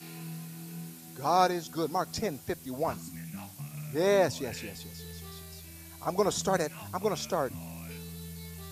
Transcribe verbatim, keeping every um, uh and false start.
God is good. Mark ten fifty-one. Yes, yes, yes, yes, yes, yes, yes. I'm going to start at, I'm going to start